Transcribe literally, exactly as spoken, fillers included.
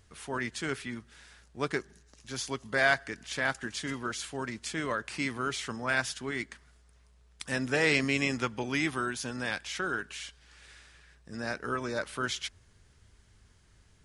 forty-two. If you look at, just look back at chapter two, verse forty-two, our key verse from last week. And they, meaning the believers in that church, in that early, that first church,